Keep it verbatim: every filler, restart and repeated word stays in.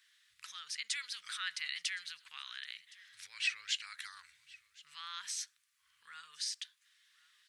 close. In terms of content, in terms of quality. Voss Roast dot com. Voss Roast.